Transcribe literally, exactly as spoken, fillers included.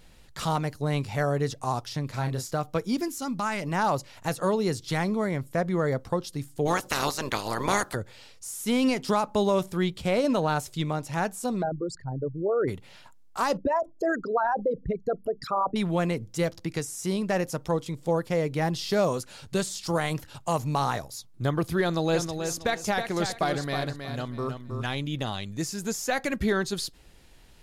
Comic Link, Heritage Auction kind of stuff. But even some buy it nows as early as January and February approached the four thousand dollars marker. Seeing it drop below three K in the last few months had some members kind of worried. I bet they're glad they picked up the copy when it dipped, because seeing that it's approaching four K again shows the strength of Miles. Number three on the list, on the list Spectacular, Spectacular Spider-Man, Spider-Man number, number ninety-nine. This is the second appearance of